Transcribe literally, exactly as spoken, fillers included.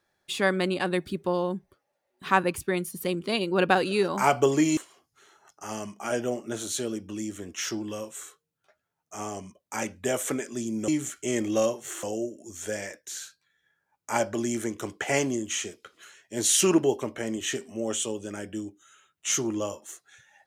sure many other people have experienced the same thing. What about you? I believe, um, I don't necessarily believe in true love. Um, I definitely know, believe in love, know that I believe in companionship and suitable companionship more so than I do true love.